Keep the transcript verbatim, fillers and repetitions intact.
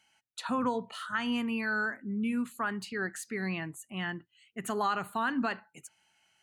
total pioneer, new frontier experience. And it's a lot of fun, but it's